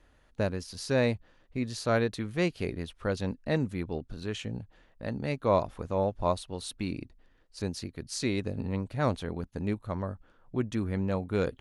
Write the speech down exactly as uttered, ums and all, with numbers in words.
That is to say, he decided to vacate his present enviable position and make off with all possible speed, since he could see that an encounter with the newcomer would do him no good.